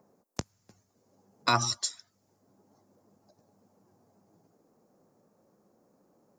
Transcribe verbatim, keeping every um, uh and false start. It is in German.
acht